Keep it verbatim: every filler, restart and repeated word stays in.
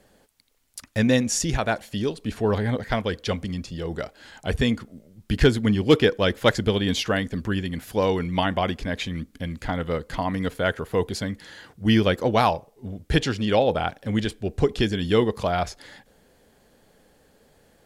and then see how that feels before like, kind of like jumping into yoga. I think because when you look at like flexibility and strength and breathing and flow and mind-body connection and kind of a calming effect or focusing, we like, oh, wow, pitchers need all of that. And we just will put kids in a yoga class